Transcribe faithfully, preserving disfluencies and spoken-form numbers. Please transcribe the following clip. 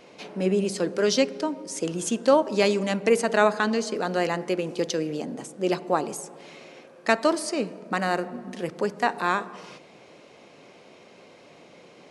Mevir hizo el proyecto, se licitó y hay una empresa trabajando y llevando adelante veintiocho viviendas, de las cuales catorce van a dar respuesta a